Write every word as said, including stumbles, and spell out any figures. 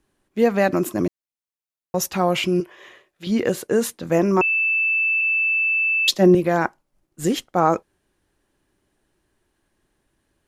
Wir werden uns nämlich austauschen, wie es ist, wenn man ständiger sichtbar